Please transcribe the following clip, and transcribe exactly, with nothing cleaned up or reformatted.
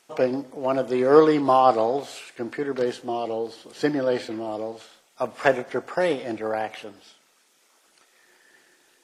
one of the early models, computer-based models, simulation models, of predator-prey interactions.